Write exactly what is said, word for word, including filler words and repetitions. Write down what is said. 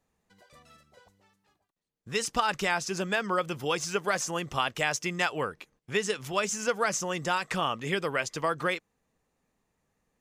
This podcast is a member of the Voices of Wrestling Podcasting Network. Visit voices of wrestling dot com to hear the rest of our great